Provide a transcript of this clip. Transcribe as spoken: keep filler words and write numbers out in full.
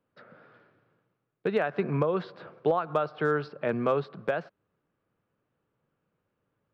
But yeah, I think most blockbusters and most best